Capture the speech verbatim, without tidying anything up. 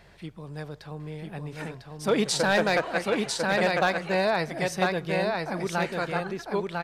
People never told me People anything. Told so, me each time I, so each time I get back there, I, I get back again. I, I would like to adapt this book.